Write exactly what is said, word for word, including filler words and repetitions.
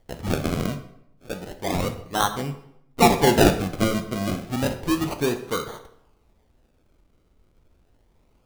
said the squire, knocking. Don't say that, you must prove it still first.